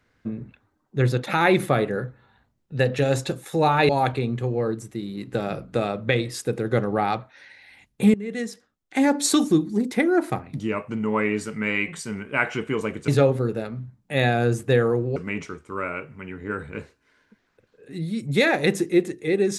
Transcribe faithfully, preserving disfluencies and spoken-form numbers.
there's a TIE fighter that just fly walking towards the the the base that they're going to rob, and it is absolutely terrifying. Yep, the noise it makes, and it actually feels like it's a, over them as they're a major threat when you hear it. Yeah, it's it's it is